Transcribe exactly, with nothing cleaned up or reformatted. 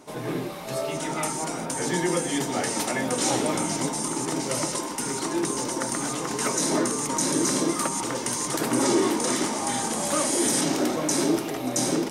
Just keep your hands on it. That's usually what they use like. I didn't know what one is.